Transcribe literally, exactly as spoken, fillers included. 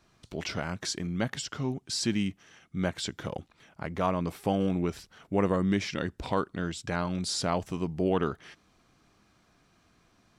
tracks in Mexico City, Mexico. I got on the phone with one of our missionary partners down south of the border.